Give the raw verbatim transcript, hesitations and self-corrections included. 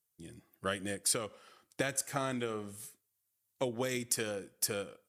Right, Nick? So that's kind of a way to to